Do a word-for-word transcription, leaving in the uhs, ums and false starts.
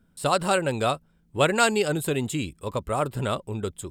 సాధారణంగా వర్ణాన్ని అనుసరించి ఒక ప్రార్థన ఉండొచ్చు.